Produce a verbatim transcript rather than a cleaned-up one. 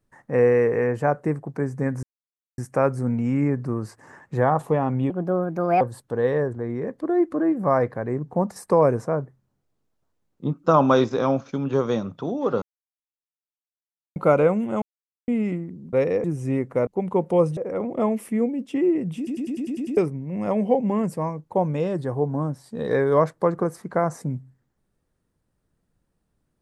É, já teve com o presidente dos Estados Unidos, já foi amigo do, do Elvis Presley, é por aí, por aí vai, cara. Ele conta história, sabe? Então, mas é um filme de aventura? Cara, é um, é um filme, é dizer, cara, como que eu posso dizer? É um, é um filme de, de, de, de- de- mesmo, um- é um romance, é uma comédia, romance. É, eu acho que pode classificar assim.